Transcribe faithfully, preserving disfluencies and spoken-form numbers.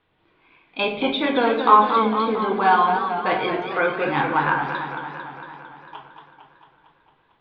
A pitcher goes often to the well, but is broken at last.